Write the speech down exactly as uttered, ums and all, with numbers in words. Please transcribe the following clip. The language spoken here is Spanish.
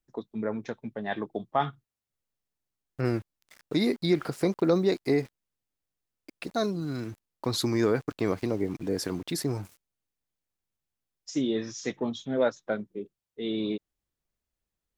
acostumbra mucho a acompañarlo con pan. Mm. Oye, ¿y el café en Colombia es qué tan consumido es? Porque me imagino que debe ser muchísimo. Sí, es- se consume bastante. Eh,